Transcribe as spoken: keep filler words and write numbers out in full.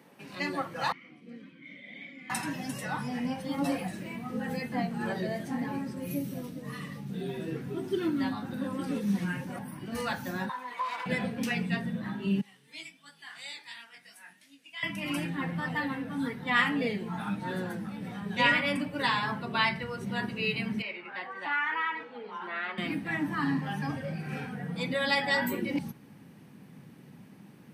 Can లేదు, can ఎందుకు రా, ఒక బాటిల్ పోసుకుని వేడియం చేయలేదు. ఎన్ని రోజులు అయితే పుట్టింది